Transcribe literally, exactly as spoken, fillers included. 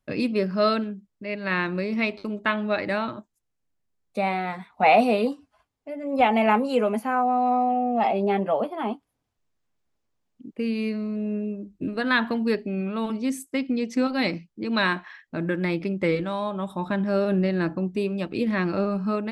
Đỡ ít việc hơn nên là mới hay tung tăng vậy đó. Chà, khỏe hỉ? Thế dạo này làm gì rồi mà sao lại nhàn rỗi thế này? Thì vẫn làm công việc logistics như trước ấy, nhưng mà ở đợt này kinh tế nó nó khó khăn hơn nên là công ty nhập ít hàng ơ- hơn đấy.